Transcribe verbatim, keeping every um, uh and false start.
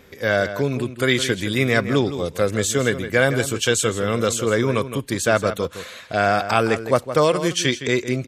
eh, conduttrice di Linea Blu, trasmissione di grande successo che va in onda su Rai uno tutti i sabato eh, alle quattordici, e in